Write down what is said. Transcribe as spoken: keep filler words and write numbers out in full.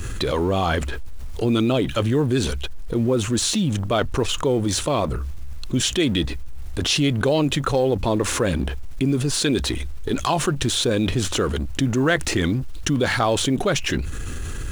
arrived on the night of your visit and was received by Praskovya's father, who stated that she had gone to call upon a friend in the vicinity and offered to send his servant to direct him to the house in question.